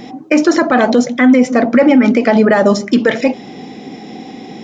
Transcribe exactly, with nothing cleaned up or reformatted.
Estos aparatos han de estar previamente calibrados y perfectamente